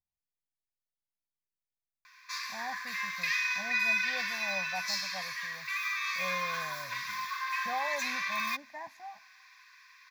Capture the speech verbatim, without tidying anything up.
Ah, sí, sí, sí. En ese sentido somos bastante parecidos. Eh, yo en mi, en mi caso